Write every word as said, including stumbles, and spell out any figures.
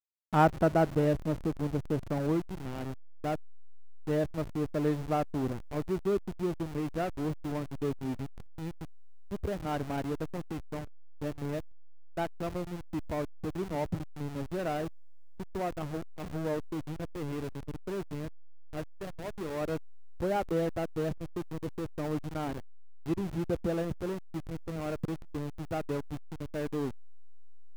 Ata da décima segunda Sessão Ordinária da décima sexta Legislatura, aos dezoito dias do mês de agosto do ano de dois mil e vinte e cinco, no plenário Maria da Conceição Demetrio, da Câmara Municipal de Pedrinópolis, Minas Gerais, situada na rua Alcedina Ferreira, número trezentos, às dezenove horas, foi aberta a décima segunda Sessão Ordinária, dirigida pela excelentíssima senhora Presidente Isabel Cristina Cardoso.